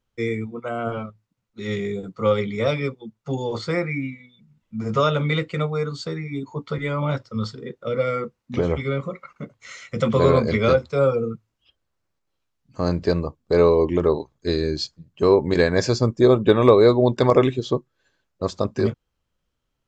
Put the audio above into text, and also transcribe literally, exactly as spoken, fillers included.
eh, una eh, probabilidad que pu- pudo ser y de todas las miles que no pudieron ser y justo llegamos a esto. No sé, ahora me Claro, expliqué mejor. Está un poco claro, complicado el entiendo. tema, ¿verdad? No entiendo. Pero claro, es, yo, mira, en ese sentido, yo no lo veo como un tema religioso. No obstante, Ya.